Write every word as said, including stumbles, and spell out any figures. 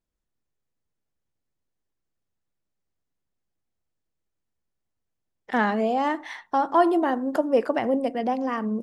À thế á. Ờ, ôi nhưng mà công việc của bạn bên Nhật là đang làm